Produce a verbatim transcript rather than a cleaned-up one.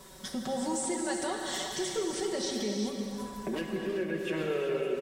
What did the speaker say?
Pour vous, c'est le matin. Qu'est-ce que vous faites à Chigali ? Eh bien, écoutez, avec... Euh...